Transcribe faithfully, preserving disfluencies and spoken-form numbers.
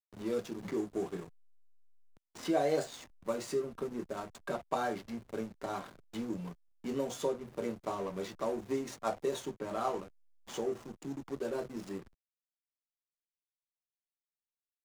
diante do que ocorreu. Se Aécio vai ser um candidato capaz de enfrentar Dilma, e não só de enfrentá-la, mas talvez até superá-la, só o futuro poderá dizer.